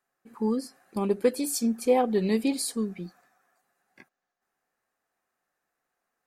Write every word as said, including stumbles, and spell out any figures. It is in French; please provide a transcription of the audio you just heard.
épouse dans le petit cimetière de Neuville-sous-Huy.